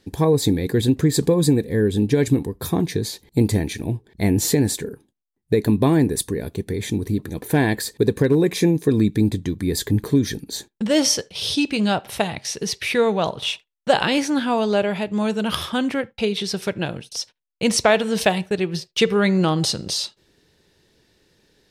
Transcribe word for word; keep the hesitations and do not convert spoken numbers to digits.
policymakers and presupposing that errors in judgment were conscious, intentional, and sinister. They combined this preoccupation with heaping up facts with a predilection for leaping to dubious conclusions. This heaping up facts is pure Welsh. The Eisenhower letter had more than a hundred pages of footnotes, in spite of the fact that it was gibbering nonsense.